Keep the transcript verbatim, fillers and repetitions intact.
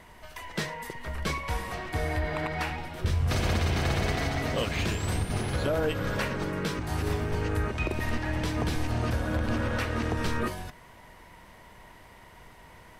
Oh shit. Sorry.